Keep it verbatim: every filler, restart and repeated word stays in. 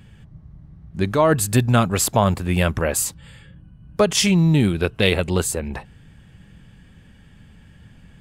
The guards did not respond to the Empress, but she knew that they had listened.